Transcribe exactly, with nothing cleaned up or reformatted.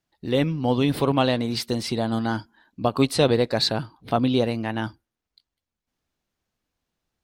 Lehen modu informalean iristen ziren hona, bakoitza bere kasa, familiarengana.